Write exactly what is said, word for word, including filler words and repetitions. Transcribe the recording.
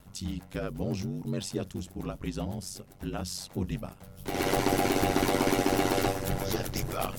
Bonjour, merci à tous pour la présence. Place au débat. Le débat.